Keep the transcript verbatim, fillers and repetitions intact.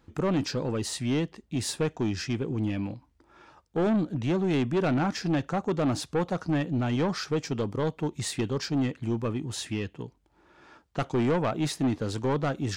proniče ovaj svijet i sve koji žive u njemu. On djeluje i bira načine kako da nas potakne na još veću dobrotu i svjedočenje ljubavi u svijetu. Tako i ova istinita zgoda iz